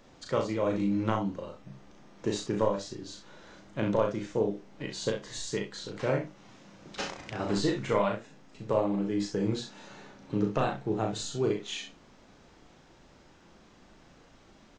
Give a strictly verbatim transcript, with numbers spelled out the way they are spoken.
SCSI I D number this device is, and by default it's set to six. Okay. Now the zip drive, if you buy one of these things, on the back will have a switch